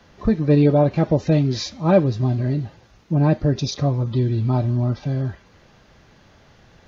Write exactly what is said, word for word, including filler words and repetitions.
Quick video about a couple things I was wondering when I purchased Call of Duty Modern Warfare.